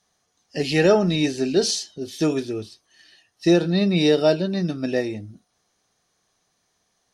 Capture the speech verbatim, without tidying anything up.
Agraw n yidles d tugdut, tirni n yiɣallen inemlayen.